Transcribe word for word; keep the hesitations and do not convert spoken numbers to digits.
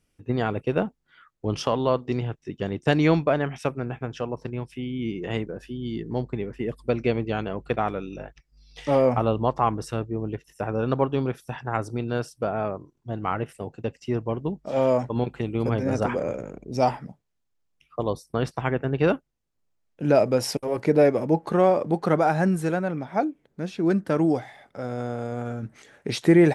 الدنيا على كده. وان شاء الله الدنيا هت يعني تاني يوم بقى نعمل حسابنا ان احنا ان شاء الله تاني يوم في هيبقى في ممكن يبقى في اقبال جامد يعني او كده على ال... اه. على المطعم بسبب يوم الافتتاح ده، لان برضو يوم الافتتاح احنا عازمين ناس بقى من معارفنا وكده كتير برضو، اه. فممكن اليوم هيبقى فالدنيا زحمة. هتبقى زحمة. خلاص ناقصنا حاجة تاني كده. لا بس هو كده يبقى بكرة، بكرة بقى هنزل انا المحل ماشي، وانت روح آه اشتري